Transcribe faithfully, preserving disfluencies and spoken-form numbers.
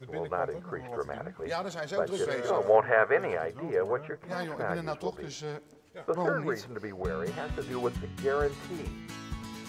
will not increase dramatically, ja, daar zijn ze ook druk bezig. You won't have any idea what your cash values will be. The third reason to be wary has to do with the guarantee.